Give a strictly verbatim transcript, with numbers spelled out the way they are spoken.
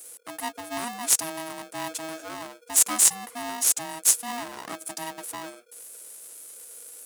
A group of men were standing on a bridge in the hall, discussing Colonel Stewart's funeral of the day before.